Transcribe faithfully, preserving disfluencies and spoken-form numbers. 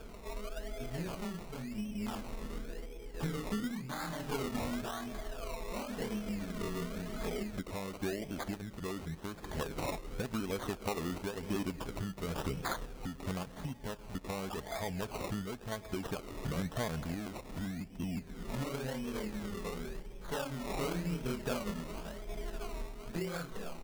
The car goal is given to those in first place. Every lesser color is relegated to two questions. You cannot keep up the cars of how much to make taxation. Mankind will be food. Some things are done. The answer.